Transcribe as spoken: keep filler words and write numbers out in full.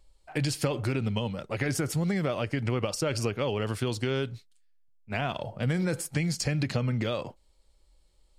it just felt good in the moment. Like I said, that's one thing about like enjoy about sex is like, oh, whatever feels good now. And then that's things tend to come and go.